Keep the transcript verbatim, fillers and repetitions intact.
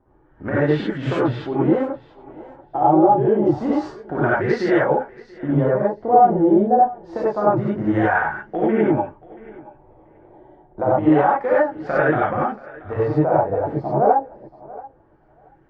Mais les chiffres qui sont disponibles, en deux mille six, pour la B C E A O, il y avait trois mille sept cent dix milliards au minimum. La B I A C, ça est la Banque des États de l'Afrique centrale,